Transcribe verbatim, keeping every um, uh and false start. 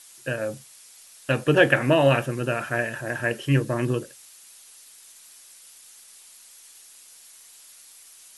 呃呃不太感冒啊什么的，还还还挺有帮助的。